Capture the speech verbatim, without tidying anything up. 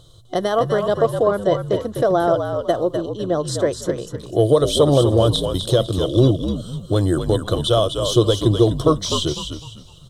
And that'll bring up a form that they can fill out that will be emailed straight to me. Well, what if someone wants to be kept in the loop when your book comes out so they can go purchase it?